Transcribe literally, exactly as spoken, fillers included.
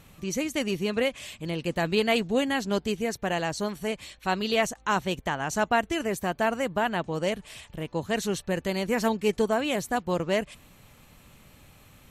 veintiséis de diciembre, en el que también hay buenas noticias para las once familias afectadas. A partir de esta tarde van a poder recoger sus pertenencias, aunque todavía está por ver